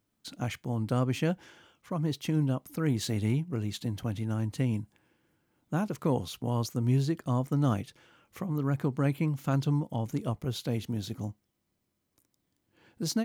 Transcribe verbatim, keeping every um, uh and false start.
Ashbourne, Derbyshire, from his Tuned Up three C D released in twenty nineteen. That, of course, was The Music of the Night from the record-breaking Phantom of the Opera stage musical. This next